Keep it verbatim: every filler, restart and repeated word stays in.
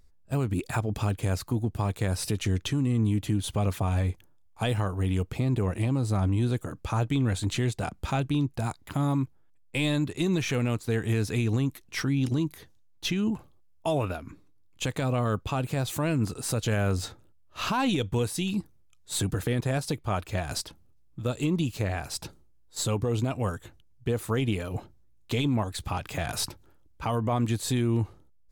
That would be Apple Podcasts, Google Podcasts, Stitcher, TuneIn, YouTube, Spotify, iHeartRadio, Pandora, Amazon Music, or Podbean, wrestling cheers dot podbean dot com. And in the show notes, there is a link tree link to all of them. Check out our podcast friends, such as Hiya Bussy, Super Fantastic Podcast, The IndieCast, Sobros Network, Biff Radio, Game Marks Podcast, Powerbomb Jitsu,